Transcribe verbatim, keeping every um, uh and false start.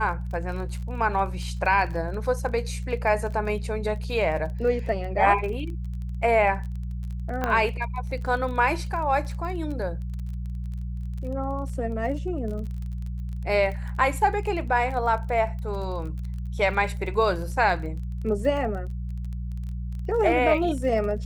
fazendo tipo uma nova estrada. Não vou saber te explicar exatamente onde é que era. No Itanhangá? Aí, é. Ah. Aí tava ficando mais caótico ainda. Nossa, imagino. É. Aí sabe aquele bairro lá perto que é mais perigoso, sabe? Musema? Eu lembro é, da Musema.